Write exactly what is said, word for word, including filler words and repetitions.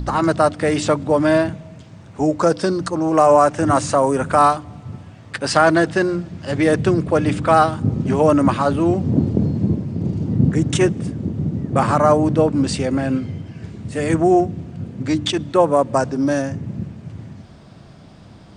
ዓመታት ከይሰጎመ ሁከትን ቅሉላዋትን አሳዊርካ ቅሳነትን አብየትን ቆሊፍካ ይሆን መሐዙ ግጭት ባህራው ዶብ መስየመን ዘይቡ ግጭት ዶብ አባድመ